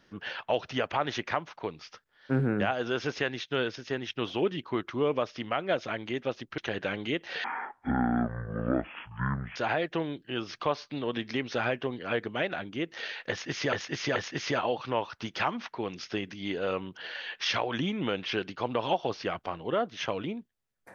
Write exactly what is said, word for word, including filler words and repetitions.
auch die japanische Kampfkunst. Mhm. Ja, also es ist ja nicht nur, es ist ja nicht nur so die Kultur, was die Mangas angeht, was die Pünktlichkeit angeht. Lebenserhaltung, Kosten oder die Lebenserhaltung allgemein angeht. Es ist ja, es ist ja, es ist ja auch noch die Kampfkunst, die, die ähm, Shaolin-Mönche, die kommen doch auch aus Japan, oder? Die Shaolin?